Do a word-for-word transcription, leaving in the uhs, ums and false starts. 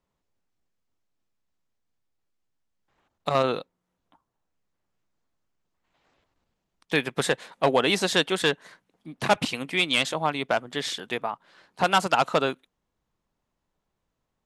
呃，对对，不是，呃，我的意思是，就是嗯它平均年生化率百分之十，对吧？它纳斯达克的